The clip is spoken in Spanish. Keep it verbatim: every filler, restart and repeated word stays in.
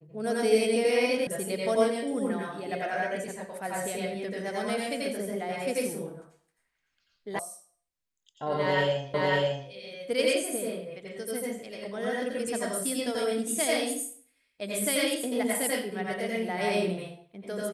Uno tiene que ver, si le pone uno y a la palabra empieza con falseamiento, empieza con F, entonces la F es uno. La, la, la eh, tres es L, pero entonces el, como el otro empieza con ciento veintiséis, el seis es la séptima letra, es la M. Entonces